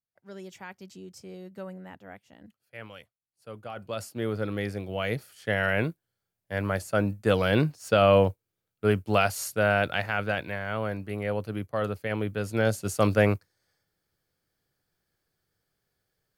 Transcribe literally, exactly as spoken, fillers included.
really attracted you to going in that direction? Family. So God blessed me with an amazing wife, Sharon, and my son, Dylan. So really blessed that I have that now, and being able to be part of the family business is something